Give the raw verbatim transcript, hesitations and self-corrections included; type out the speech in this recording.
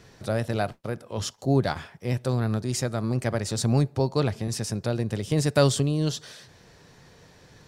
a través de la red oscura. Esto es una noticia también que apareció hace muy poco. La Agencia Central de Inteligencia de Estados Unidos